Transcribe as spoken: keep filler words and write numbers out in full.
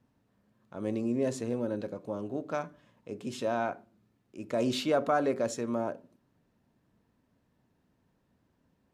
ameninginia sehemu anataka kuanguka, e kisha ikaishia pale, kasema